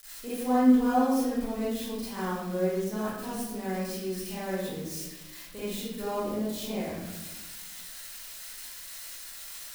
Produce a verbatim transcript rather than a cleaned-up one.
If one dwells in a provincial town where it is not customary to use carriages, they should go in a chair.